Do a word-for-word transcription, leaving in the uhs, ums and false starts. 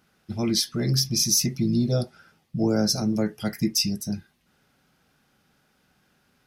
in Holly Springs, Mississippi nieder, wo er als Anwalt praktizierte.